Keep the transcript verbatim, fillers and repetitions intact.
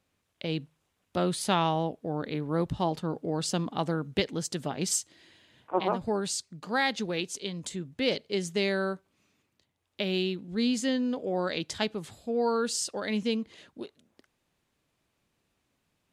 a bowsaw or a rope halter or some other bitless device, uh-huh. and the horse graduates into bit. Is there a reason or a type of horse or anything?